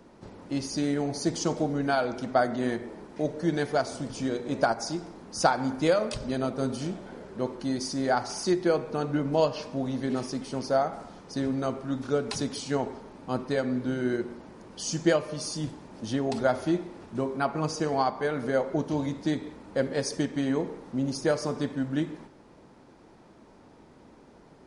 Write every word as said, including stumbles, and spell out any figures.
et c'est une section communale qui n'a pas aucune infrastructure étatique, sanitaire, bien entendu. Donc c'est à sept heures de temps de marche pour arriver dans cette section. Ça. C'est une plus grande section en termes de superficie géographique. Donc nous avons lancé un appel vers l'autorité M S P P O, ministère de la Santé publique,